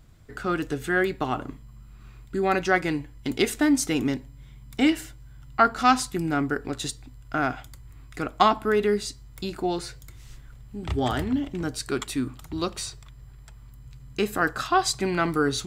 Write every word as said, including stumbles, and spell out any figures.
code at the very bottom. We want to drag in an if-then statement. If our costume number, let's just uh, go to operators equals one, and let's go to looks. If our costume number is